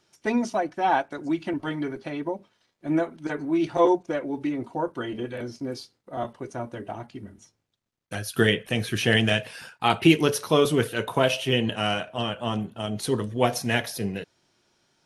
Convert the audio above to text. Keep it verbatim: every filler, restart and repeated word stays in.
things like that that we can bring to the table, and that, that we hope that will be incorporated as NIST uh, puts out their documents. That's great. Thanks for sharing that. Uh, Pete, let's close with a question uh, on, on, on sort of what's next in the